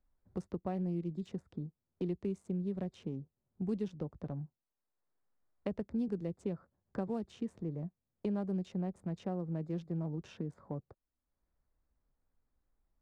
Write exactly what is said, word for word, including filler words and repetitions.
Поступай на юридический, или ты из семьи врачей, будешь доктором. Это книга для тех, кого отчислили, и надо начинать сначала в надежде на лучший исход.